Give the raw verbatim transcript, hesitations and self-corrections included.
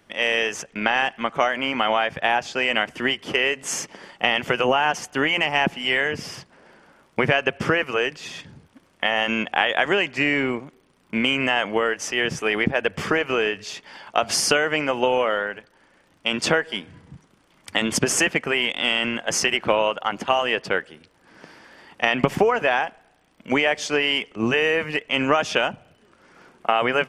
is Matt McCartney, my wife Ashley, and our three kids. And for the last three and a half years, we've had the privilege, and I, I really do mean that word seriously, we've had the privilege of serving the Lord in Turkey, and specifically in a city called Antalya, Turkey. And before that, we actually lived in Russia. Uh, we lived